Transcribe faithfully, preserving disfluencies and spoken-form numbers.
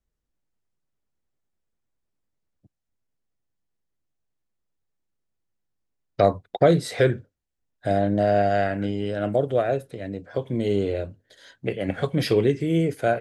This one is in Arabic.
طب كويس، حلو. انا يعني انا برضو عارف يعني بحكم يعني بحكم شغلتي.